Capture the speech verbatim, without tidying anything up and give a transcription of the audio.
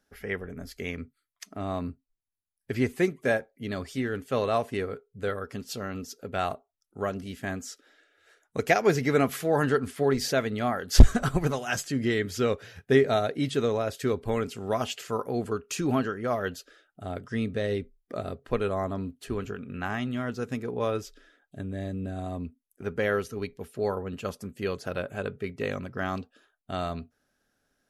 favorite in this game. Um, if you think that, you know, here in Philadelphia, there are concerns about run defense, the Cowboys have given up four hundred forty-seven yards over the last two games. So they, uh, each of their last two opponents rushed for over two hundred yards. Uh, Green Bay uh, put it on them, two hundred nine yards, I think it was. And then um, the Bears the week before, when Justin Fields had a had a big day on the ground, um,